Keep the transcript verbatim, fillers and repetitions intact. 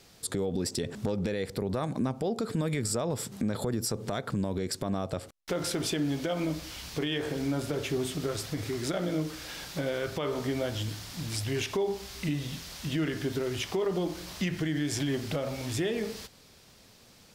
области. Благодаря их трудам на полках многих залов находится так много экспонатов. Так совсем недавно приехали на сдачу государственных экзаменов Павел Геннадьевич Сдвижков и Юрий Петрович Коробов и привезли в дар музею